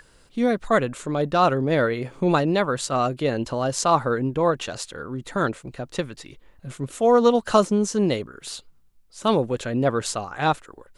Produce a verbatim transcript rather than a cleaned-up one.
Here I parted from my daughter Mary, whom I never saw again till I saw her in Dorchester, returned from captivity, and from four little cousins and neighbors, some of which I never saw afterward.